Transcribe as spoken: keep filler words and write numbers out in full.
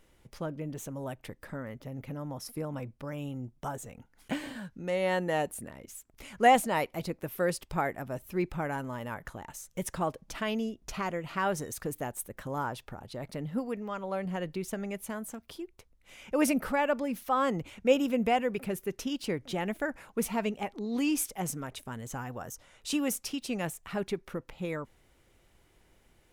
plugged into some electric current and can almost feel my brain buzzing. Man, that's nice. Last night, I took the first part of a three-part online art class. It's called Tiny Tattered Houses, because that's the collage project, and who wouldn't want to learn how to do something that sounds so cute? It was incredibly fun, made even better because the teacher, Jennifer, was having at least as much fun as I was. She was teaching us how to prepare